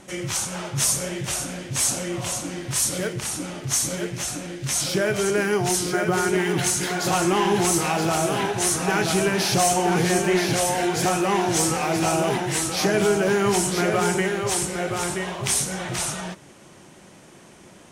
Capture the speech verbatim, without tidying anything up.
شبل ام بنی سلام علی نجل شاهدین سلام علی شبل ام بنی